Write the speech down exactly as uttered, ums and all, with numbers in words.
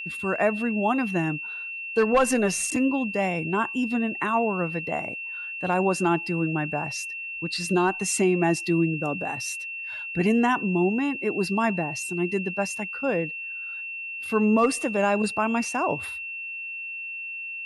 for every one of them. There wasn't a single day, not even an hour of a day, that I was not doing my best, which is not the same as doing the best. But in that moment, it was my best, and I did the best I could. For most of it, I was by myself.